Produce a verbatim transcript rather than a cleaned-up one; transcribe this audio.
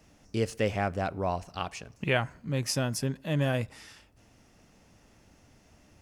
if they have that Roth option. Yeah, makes sense. And and I